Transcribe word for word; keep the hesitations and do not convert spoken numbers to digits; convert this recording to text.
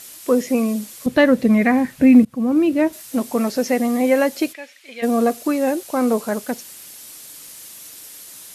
pues en Jotaro tener a Rini como amiga, no conoce a Serena y a las chicas, ellas no la cuidan cuando Haruka